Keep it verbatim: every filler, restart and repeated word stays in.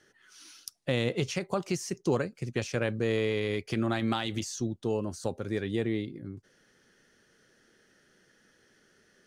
Eh, e c'è qualche settore che ti piacerebbe, che non hai mai vissuto? Non so, per dire, ieri